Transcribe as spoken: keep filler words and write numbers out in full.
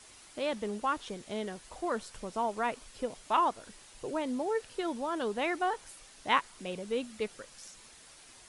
They had been watching, and of course 'twas all right to kill a father, but when Mort killed one o' their bucks, that made a big difference.